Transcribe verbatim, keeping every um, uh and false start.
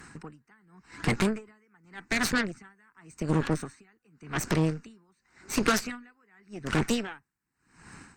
metropolitano que atenderá de manera personalizada a este grupo social en temas preventivos, situación laboral y educativa.